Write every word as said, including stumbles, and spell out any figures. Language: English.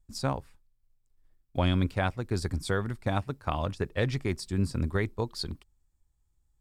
itself. Wyoming Catholic is a conservative Catholic college that educates students in the great books and